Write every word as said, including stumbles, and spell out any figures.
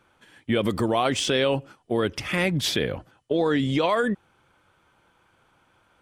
You have a garage sale or a tag sale or a yard